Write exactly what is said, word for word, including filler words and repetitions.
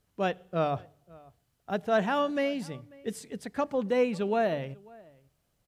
But uh, I thought, how amazing. It's, it's a couple days away.